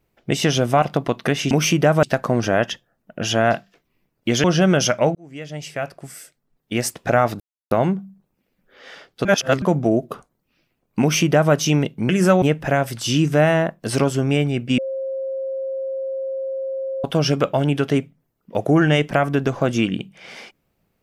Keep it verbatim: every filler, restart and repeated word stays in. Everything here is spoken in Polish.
Myślę, że warto podkreślić, musi dawać taką rzecz, że jeżeli założymy, że ogół wierzeń świadków jest prawdą, to też tylko Bóg musi dawać im nieprawdziwe zrozumienie Biblii, po to, żeby oni do tej ogólnej prawdy dochodzili.